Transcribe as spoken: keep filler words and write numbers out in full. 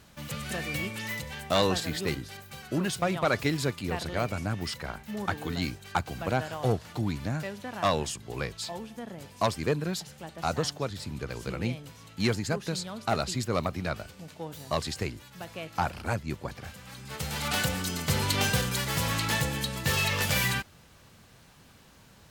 El Cistell, un espai per a aquells a qui els agrada anar a buscar, a collir, a comprar o cuinar els bolets. Els divendres a dos quarts i cinc de deu de la nit i els dissabtes a les sis de la matinada. El Cistell, a Ràdio quatre.